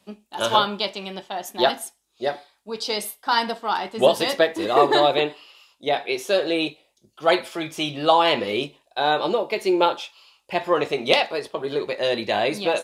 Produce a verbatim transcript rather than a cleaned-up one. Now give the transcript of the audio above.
That's uh-huh. what I'm getting in the first notes. Yep. Yep. Which is kind of right, isn't What's it? What's expected? I'll dive in. Yeah, it's certainly grapefruity, limey. Um, I'm not getting much pepper or anything yet, but it's probably a little bit early days. Yes. But